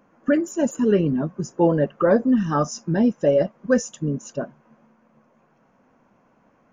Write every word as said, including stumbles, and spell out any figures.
Princess Helena was born at Grosvenor House, Mayfair, Westminster.